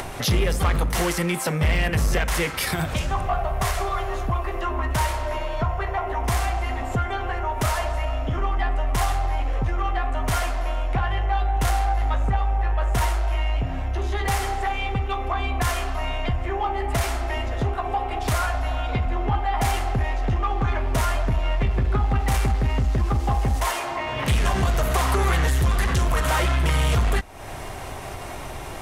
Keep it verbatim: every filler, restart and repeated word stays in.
G is like a poison, needs some antiseptic. Ain't no motherfucker in this room can do it like me. Open up your eyes and insert a little rising. You don't have to love me, you don't have to like me. Got enough love in myself and my psyche. You should have the same in your brain nightly. If you wanna taste, bitch, you can fucking try me. If you wanna hate, bitch, you know where to find me. And if you're going ape, bitch, you can fucking fight me. Ain't no motherfucker in this room can do it like me. Open